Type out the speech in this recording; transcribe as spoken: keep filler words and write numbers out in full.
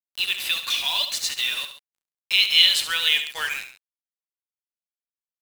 even feel called to do, it is really important